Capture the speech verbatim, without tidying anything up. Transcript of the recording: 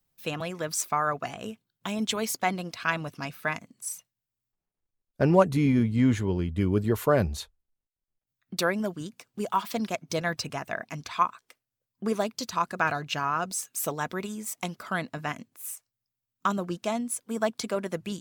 family lives far away, I enjoy spending time with my friends. And what do you usually do with your friends? During the week, we often get dinner together and talk. We like to talk about our jobs, celebrities, and current events. On the weekends, we like to go to the beach